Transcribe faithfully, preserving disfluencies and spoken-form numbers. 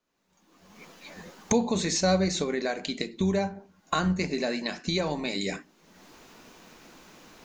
Poco se sabe sobre la arquitectura antes de la dinastía omeya.